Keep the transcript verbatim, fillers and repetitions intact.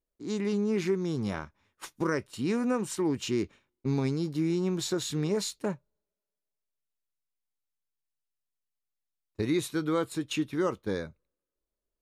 или ниже меня. В противном случае мы не двинемся с места. триста двадцать четвёртое.